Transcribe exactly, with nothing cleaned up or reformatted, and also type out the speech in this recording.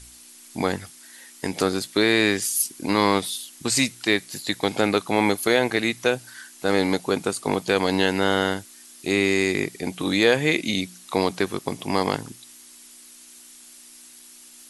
Bueno, entonces pues nos, pues sí, te, te estoy contando cómo me fue, Angelita. También me cuentas cómo te va mañana eh, en tu viaje y cómo te fue con tu mamá.